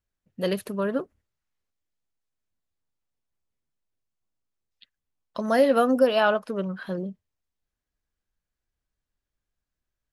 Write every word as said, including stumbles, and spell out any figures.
ده ليفت برضو؟ امال البنجر ايه علاقته بالمخلل؟